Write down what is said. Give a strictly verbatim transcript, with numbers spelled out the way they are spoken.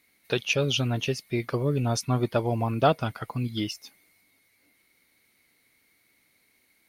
Тотчас же начать переговоры на основе того мандата, как он есть.